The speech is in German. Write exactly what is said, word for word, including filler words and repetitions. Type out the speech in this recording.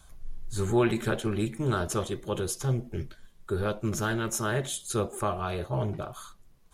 Sowohl die Katholiken als auch die Protestanten gehörten seinerzeit zur Pfarrei Hornbach.